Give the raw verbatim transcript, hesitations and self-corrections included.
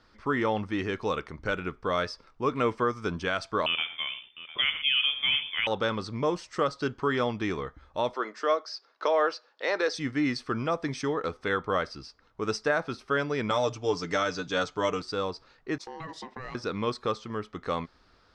pre-owned vehicle at a competitive price, look no further than Jasper, Alabama's most trusted pre-owned dealer, offering trucks, cars, and S U Vs for nothing short of fair prices. With a staff as friendly and knowledgeable as the guys at Jasper Auto Sales, it's that most customers become